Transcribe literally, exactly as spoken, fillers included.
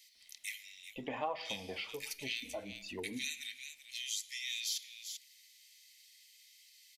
Die Beherrschung der schriftlichen Addition